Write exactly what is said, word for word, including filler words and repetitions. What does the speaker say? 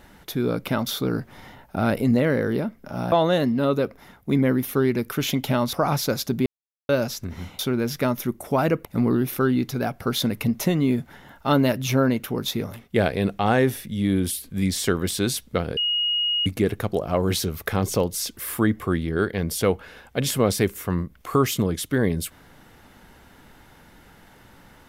to a counselor uh, in their area. Uh, all in, know that we may refer you to Christian Counseling process to be on the list. Mm-hmm. So that's gone through quite a, and we'll refer you to that person to continue on that journey towards healing. Yeah, and I've used these services. Uh, we get a couple hours of consults free per year. And so I just want to say from personal experience,